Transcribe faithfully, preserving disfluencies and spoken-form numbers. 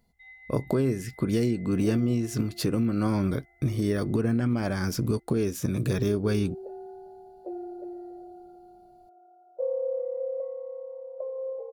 Okwezi kuri ahaiguru y'amaizi mukiro munonga nihiragura n'amaranzi g'okwezi nigareebwa ahaiguru.